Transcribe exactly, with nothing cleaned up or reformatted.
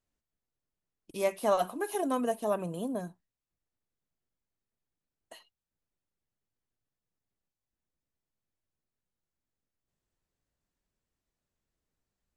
E aquela. Como é que era o nome daquela menina?